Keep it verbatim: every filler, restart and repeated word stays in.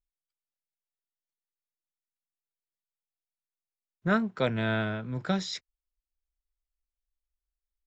なんかね、昔